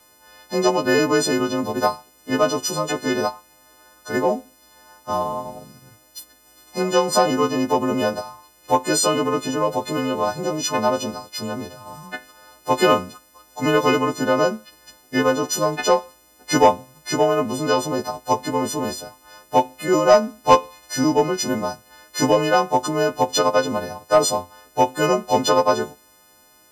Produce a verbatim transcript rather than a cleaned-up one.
행정과 내부에서 이루어지는 법이다. 일반적 추상적 계획이다. 그리고 어, 행정상 이루어지는 법을 의미한다. 법규 설계부를 기준으로 법규 능력과 행정위치가 나눠진다. 중요합니다. 법규는 국민의 권리부를 규정하는 일반적 추상적 규범. 규범에는 무슨 자가 숨어있다. 법규범이 숨어있어요. 법규란 법규범을 줄임말. 규범이란 법규의 법자가 빠진 말이에요. 따라서 법규는 범자가 빠지고